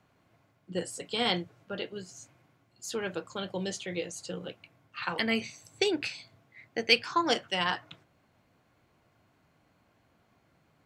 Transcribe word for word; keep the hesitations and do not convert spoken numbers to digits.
this again, but it was sort of a clinical mystery as to, like, how... And I think that they call it that